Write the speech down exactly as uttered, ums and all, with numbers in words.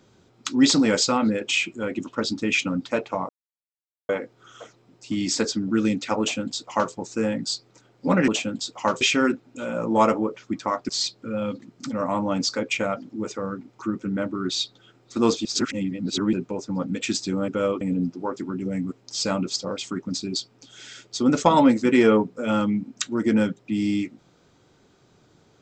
recently I saw Mitch uh, give a presentation on TED Talk. He said some really intelligent, heartful things. I wanted to heartful, share uh, a lot of what we talked uh, in our online Skype chat with our group and members. For those of you certainly interested both in what Mitch is doing about and in the work that we're doing with Sound of Stars frequencies. So in the following video, um, we're going to be